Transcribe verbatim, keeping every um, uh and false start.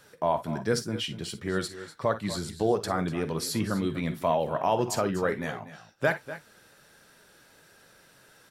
off in the distance. She disappears. Clark uses bullet time to be able to see her moving and follow her. I will tell you right now, that